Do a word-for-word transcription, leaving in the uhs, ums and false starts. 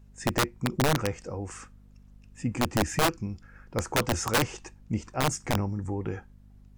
Sie deckten Unrecht auf. Sie kritisierten, dass Gottes Recht nicht ernst genommen wurde.